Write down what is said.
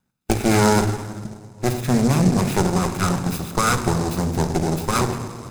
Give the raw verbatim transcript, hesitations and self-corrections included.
Before this too long, make sure to like, comment, and subscribe for those things that videos out.